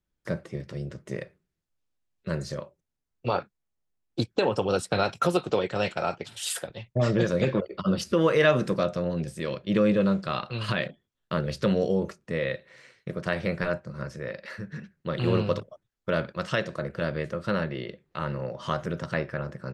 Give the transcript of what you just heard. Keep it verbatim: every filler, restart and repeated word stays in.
かっていうと、インドって、なんでしょまあ、行っても友達かなって、家族とは行かないかなって感じですかね。う。本当ですよ。結構、あの、人を選ぶとかだと思うんですよ。いろいろなんか、うん。はい。あの、人も多くて、結構大変かなって話で、まあ、うヨーロッパとん。か比べ、まあ、タイとかで比べるとかなり、あの、ハードル高いかなって感じ